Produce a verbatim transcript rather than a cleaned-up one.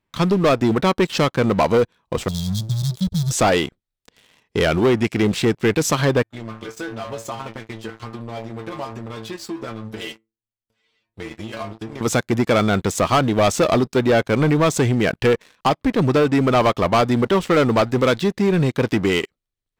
හඳුන්වා දීමට අපේක්ෂා කරන බව ඔස්ට්‍රේලියාවයි. ඒ අනුව ඉදිකිරීම් ක්ෂේත්‍රයට සහාය දැක්වීමක් ලෙස නව සහන පැකේජයක් හඳුන්වා දීමට මධ්‍යම රජය සූදානම් වේ. මේදී අලුතින් නිවසක් ඉදි කරන්නන්ට සහ නිවාස අලුත් වැඩියා කරන නිවාස හිමියන්ට අත්පිට මුදල් දීමනාවක් ලබා දීමට ඔස්ට්‍රේලියානු මධ්‍යම රජය තීරණය කර තිබේ.